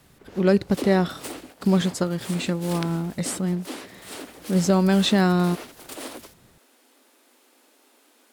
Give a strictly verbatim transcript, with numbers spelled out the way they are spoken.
הוא לא התפתח כמו שצריך משבוע עשרים. וזה אומר שה...